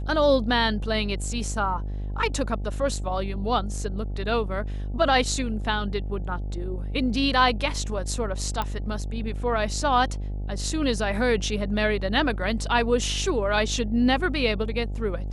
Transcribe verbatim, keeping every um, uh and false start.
An old man playing at seesaw. I took up the first volume once and looked it over, but I soon found it would not do. Indeed, I guessed what sort of stuff it must be before I saw it. As soon as I heard she had married an emigrant, I was sure I should never be able to get through it.